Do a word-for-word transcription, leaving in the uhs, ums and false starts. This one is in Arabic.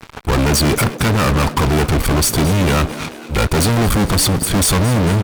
والذي أكد أن القضية الفلسطينية لا تزال في صميم